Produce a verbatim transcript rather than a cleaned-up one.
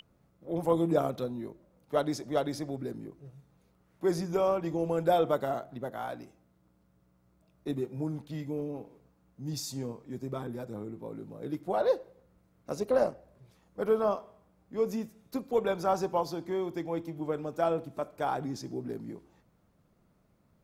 On faut bien entendre yo. Pour adresser pour adresser problème yo. Président, il a un mandat, il pas pas aller. Eh bien, moun qui ont mission, il te balé à travers le Parlement. Il pour aller. Ça c'est clair. Maintenant, il dit tout problème ça c'est parce que vous avez une équipe gouvernementale qui pas de adresser ces problèmes yo.